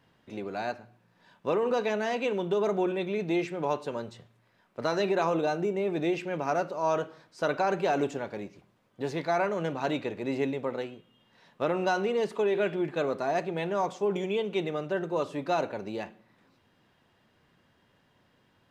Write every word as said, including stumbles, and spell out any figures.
के लिए बुलाया था। वरुण का कहना है कि इन मुद्दों पर बोलने के लिए देश में बहुत से मंच हैं। बता दें कि राहुल गांधी ने विदेश में भारत और सरकार की आलोचना करी थी, जिसके कारण उन्हें भारी किरकिरी झेलनी पड़ रही है। वरुण गांधी ने इसको लेकर ट्वीट कर बताया कि मैंने ऑक्सफोर्ड यूनियन के निमंत्रण को अस्वीकार कर दिया है।